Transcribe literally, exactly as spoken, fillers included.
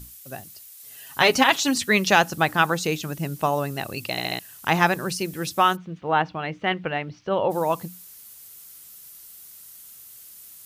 event. I attached some screenshots of my conversation with him following that weekend. I haven't received a response since the last one I sent, but I'm still overall con-